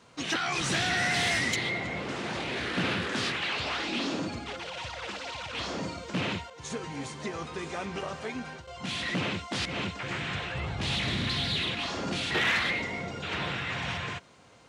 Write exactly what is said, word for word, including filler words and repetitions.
So you still think I'm bluffing?